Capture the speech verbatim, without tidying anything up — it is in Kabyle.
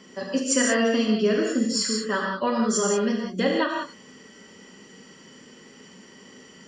i tt-irran taneggarut n tsuta ur neẓri ma tedda neɣ teṭṭef.